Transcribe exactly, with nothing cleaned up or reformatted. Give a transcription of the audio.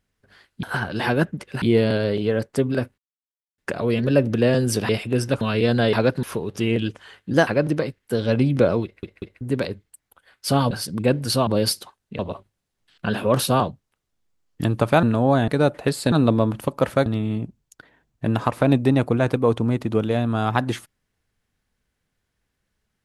الحاجات دي ي- يرتب لك او يعمل لك بلانز، يحجز لك معينه حاجات في اوتيل. لا الحاجات دي بقت غريبه قوي، دي بقت صعبه بجد، صعبه يا اسطى يابا، الحوار صعب. انت فعلا ان هو يعني كده تحس ان لما بتفكر فيها ان ان حرفيا الدنيا كلها تبقى اوتوميتد ولا يعني ما حدش